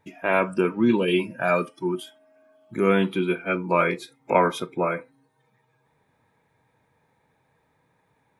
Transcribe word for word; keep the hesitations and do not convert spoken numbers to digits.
We have the relay output going to the headlight power supply.